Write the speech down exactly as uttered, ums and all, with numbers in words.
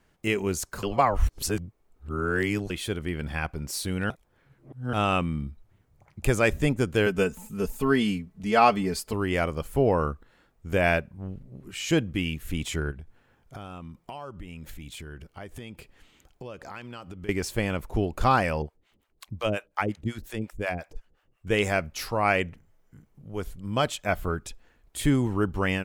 it was it really should have even happened sooner. Um, because I think that they're the the three, the obvious three out of the four that should be featured um, are being featured. I think, look, I'm not the biggest fan of Cool Kyle, but I do think that they have tried with much effort to rebrand